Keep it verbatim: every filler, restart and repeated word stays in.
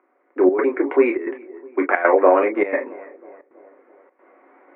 The wooding completed, we paddled on again.